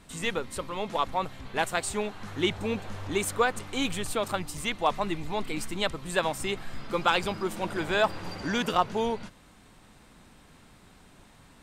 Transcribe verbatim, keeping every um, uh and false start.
utiliser bah, tout simplement pour apprendre la traction, les pompes, les squats et que je suis en train d'utiliser pour apprendre des mouvements de calisthénie un peu plus avancés comme par exemple le front lever, le drapeau.